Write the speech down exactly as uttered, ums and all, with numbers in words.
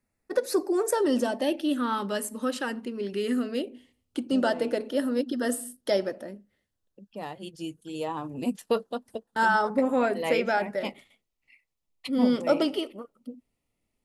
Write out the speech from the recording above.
मतलब सुकून सा मिल जाता है कि हाँ बस बहुत शांति मिल गई है हमें, कितनी बातें वही, करके हमें कि बस क्या ही बताएं। क्या ही जीत लिया हमने तो हाँ बहुत सही लाइफ बात है। में। हम्म और वही। बल्कि